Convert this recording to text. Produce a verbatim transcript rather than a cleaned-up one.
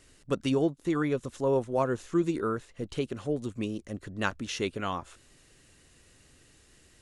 But the old theory of the flow of water through the earth had taken hold of me and could not be shaken off.